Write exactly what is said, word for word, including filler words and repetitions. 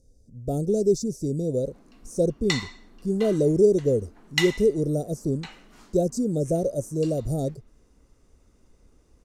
बांगलादेशी सीमेवर सरपिंग किंवा लवरेरगड येथे उरला असून त्याची मजार असलेला भाग